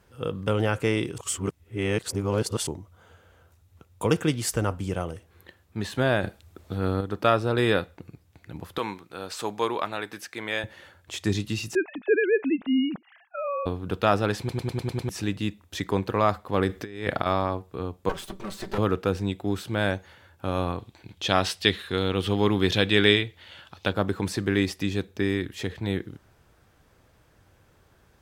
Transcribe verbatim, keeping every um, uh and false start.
byl nějaký surjek z Nivole osm. Kolik lidí jste nabírali? My jsme uh, dotázali, nebo v tom uh, souboru analytickým je čtyři tisíce lidí. Dotázali jsme lidí při kontrolách kvality a po prostupnosti toho dotazníku jsme část těch rozhovorů vyřadili, a tak, abychom si byli jistí, že ty všechny